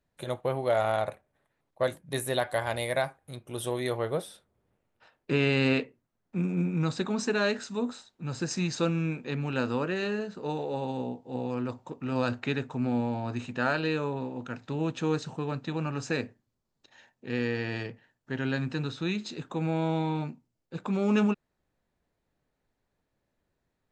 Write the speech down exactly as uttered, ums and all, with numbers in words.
que uno puede jugar cual- desde la caja negra, incluso videojuegos. Eh, n- no sé cómo será Xbox, no sé si son emuladores o, o- o los, co- los adquieres como digitales o, o cartuchos, esos juegos antiguos, no lo sé. Eh, pero la Nintendo Switch es como, es como un emulador